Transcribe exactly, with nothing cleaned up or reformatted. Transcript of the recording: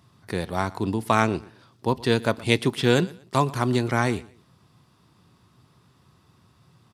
เกิดว่าคุณผู้ฟังพบเจอกับเหตุฉุกเฉินต้องทำอย่างไร